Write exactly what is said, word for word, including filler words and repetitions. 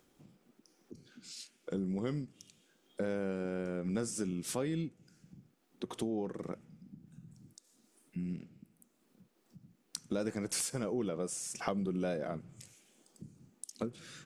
المهم آه منزل فايل دكتور مم. لا دي كانت في سنة أولى بس الحمد لله يعني.